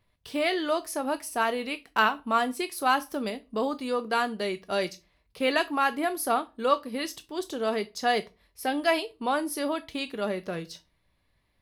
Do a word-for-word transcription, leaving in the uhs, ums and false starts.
खेल लोकसभक शारीरिक आ मानसिक स्वास्थ्यमे बहुत योगदान दैत अछि, खेलक माध्यमसँ लोक हृष्ट पुष्ट रहैत छथि सङ्गहि मन सेहो ठीक रहैत अछि।